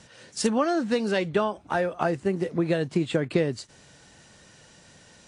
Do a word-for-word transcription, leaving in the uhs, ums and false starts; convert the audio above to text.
See, one of the things I don't, I, I think that we got to teach our kids,